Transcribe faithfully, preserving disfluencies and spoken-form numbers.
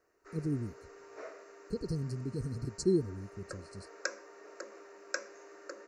every week. A couple times in the beginning I did two in a week, which was just